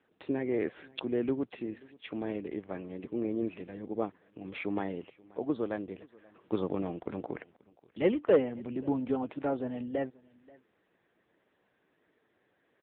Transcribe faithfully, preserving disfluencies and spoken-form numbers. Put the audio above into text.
Thina-ke siculela ukuthi sitshumayele ivangeli kungenye indlela yokuba ngumshumayeli okuzolandela kuzobonwa uNkulunkulu. Leli qembu libunjwe ngo two thousand eleven